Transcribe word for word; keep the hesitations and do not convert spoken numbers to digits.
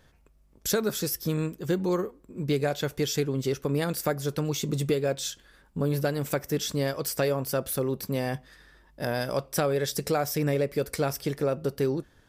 Przede wszystkim wybór biegacza w pierwszej rundzie, już pomijając fakt, że to musi być biegacz moim zdaniem faktycznie odstający absolutnie od całej reszty klasy i najlepiej od klas kilka lat do tyłu.